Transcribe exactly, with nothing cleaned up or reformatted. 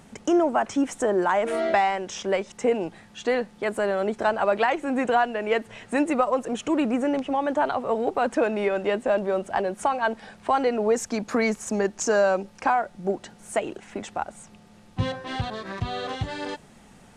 Die innovativste Liveband schlechthin. Still, jetzt seid ihr noch nicht dran, aber gleich sind sie dran, denn jetzt sind sie bei uns im Studio. Die sind nämlich momentan auf Europatournee und jetzt hören wir uns einen Song an von den Whiskey Priests mit äh, Car Boot Sale. Viel Spaß!